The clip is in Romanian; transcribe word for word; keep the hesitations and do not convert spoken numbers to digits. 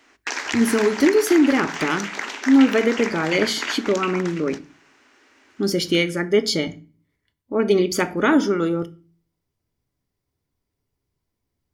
Însă, uitându-se în dreapta, nu-l vede pe Galeș și pe oamenii lui. Nu se știe exact de ce. Ori din lipsa curajului, ori